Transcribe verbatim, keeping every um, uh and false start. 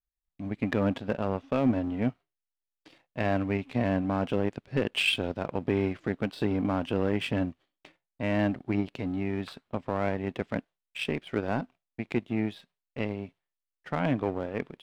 we can go into the L F O menu and we can modulate the pitch. So that will be frequency modulation, and we can use a variety of different shapes for that. We could use a triangle wave, which